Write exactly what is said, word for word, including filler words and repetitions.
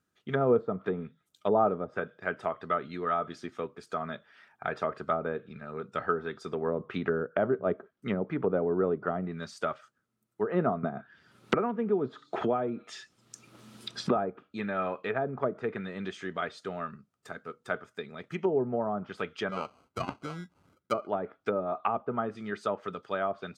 You know, it's something a lot of us had, had talked about. You were obviously focused on it. I talked about it, you know, the Herzigs of the world, Peter, every like, you know, people that were really grinding this stuff were in on that. But I don't think it was quite like, you know, it hadn't quite taken the industry by storm type of type of thing. Like people were more on just like general, but like the optimizing yourself for the playoffs and